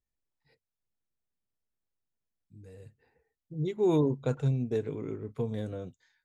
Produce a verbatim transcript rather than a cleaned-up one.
네. 미국 같은 데를 보면은